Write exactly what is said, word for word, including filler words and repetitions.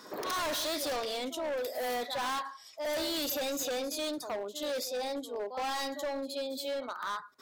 二十九年驻呃扎呃御前前军统制衔主官中军军马。